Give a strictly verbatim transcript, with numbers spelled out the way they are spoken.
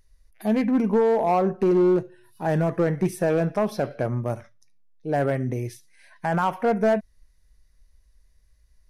and it will go all till I know twenty-seventh of September, eleven days, and after that